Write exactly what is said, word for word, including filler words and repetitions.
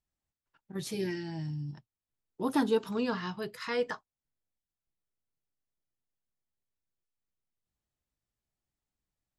而且我感觉朋友还会开导。